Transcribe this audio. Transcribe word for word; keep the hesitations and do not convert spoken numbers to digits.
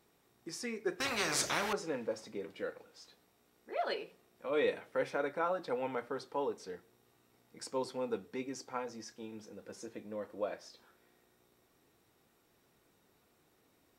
You see, the thing is, I was an investigative journalist. Really? Oh yeah, fresh out of college, I won my first Pulitzer. Exposed one of the biggest Ponzi schemes in the Pacific Northwest.